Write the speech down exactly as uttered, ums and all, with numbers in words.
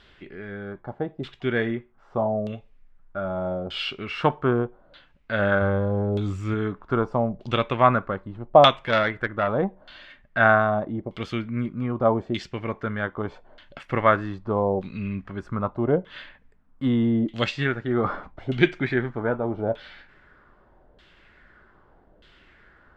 kafejki, w której są e, shopy, e, z, które są odratowane po jakichś wypadkach i tak dalej. E, I po prostu nie, nie udało się ich z powrotem jakoś wprowadzić do, m, powiedzmy, natury. I właściciel takiego przybytku się wypowiadał, że